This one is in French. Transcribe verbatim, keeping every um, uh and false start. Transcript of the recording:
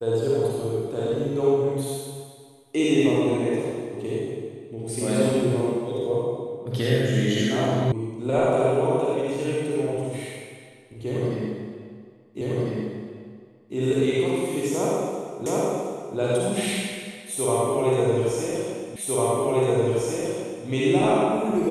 c'est-à-dire entre ta ligne d'en but et les vingt-deux mètres, ok? Donc c'est une zone de Ouais. vingt-deux mètres, quoi. Ok, j'ai j'ai Et là, compris. là, tu as le droit de taper directement en touche, ok? Ok, Et, ok. et, et quand tu fais ça, là, la touche sera pour les adversaires, sera pour les adversaires, mais là où le